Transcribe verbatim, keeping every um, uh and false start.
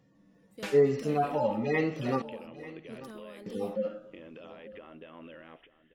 Is uh, oh man cannot. And uh, I'd gone down there after.